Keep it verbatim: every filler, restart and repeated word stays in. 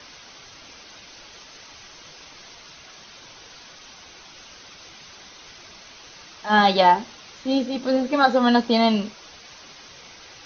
Ah, ya. Sí, sí, pues es que más o menos tienen